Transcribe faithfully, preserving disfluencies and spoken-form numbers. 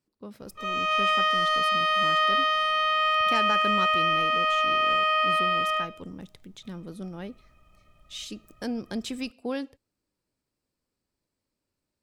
A fost un colegi foarte mișto să ne cunoaștem. Chiar dacă numai prin mail-uri și uh, Zoom-ul, Skype-ul, nu mai știu prin cine am văzut noi. Și în, în Civic Cult